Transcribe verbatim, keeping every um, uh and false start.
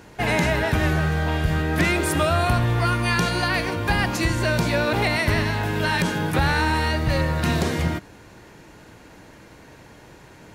Pink smoke sprung out like patches of your hair, like violet.